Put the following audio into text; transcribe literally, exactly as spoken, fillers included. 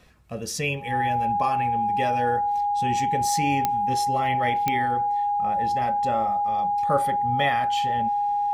uh, the same area and then bonding them together. So as you can see, this line right here uh, is not uh, a perfect match, and